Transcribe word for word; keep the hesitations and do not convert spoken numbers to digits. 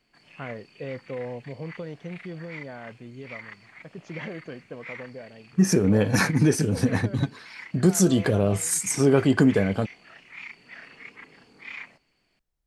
はい。えっと、もう本当に研究分野で言えばもう全く違うと言っても過言ではないんでですよね。すけど、ですよね。あ物理からの、数学行くみたいな感じ。